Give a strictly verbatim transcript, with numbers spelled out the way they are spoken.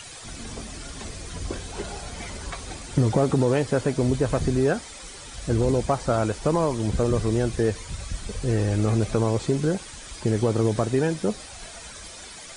Lo cual, como ven, se hace con mucha facilidad. El bolo pasa al estómago, como saben los rumiantes, eh, no es un estómago simple, tiene cuatro compartimentos.